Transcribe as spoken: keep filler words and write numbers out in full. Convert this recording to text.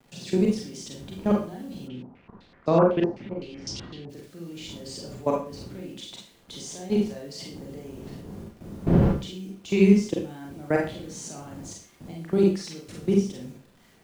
through his wisdom, did not know him. God was pleased through the foolishness of what was preached to save those who believe. Jews demand miraculous signs, and Greeks look for wisdom,